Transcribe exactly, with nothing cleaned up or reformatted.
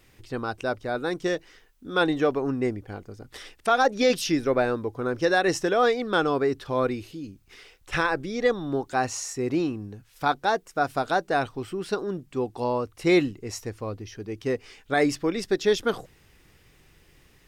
فکر مطلب کردن که من اینجا به اون نمیپردازم. فقط یک چیز رو بیان بکنم که در اصطلاح این منابع تاریخی تعبیر مقصرین فقط و فقط در خصوص اون دو قاتل استفاده شده که رئیس پلیس به چشم